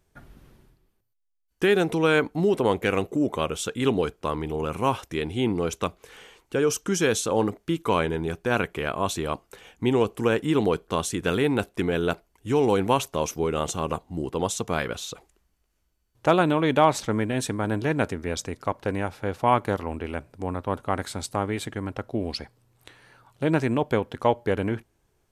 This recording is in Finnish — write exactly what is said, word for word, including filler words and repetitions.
Teidän tulee muutaman kerran kuukaudessa ilmoittaa minulle rahtien hinnoista, ja jos kyseessä on pikainen ja tärkeä asia, minulle tulee ilmoittaa siitä lennättimellä, jolloin vastaus voidaan saada muutamassa päivässä. Tällainen oli Dahlströmin ensimmäinen lennätinviesti kapteeni F. Fagerlundille vuonna tuhatkahdeksansataaviisikymmentäkuusi. Lennätin nopeutti kauppiaiden yhteyttä.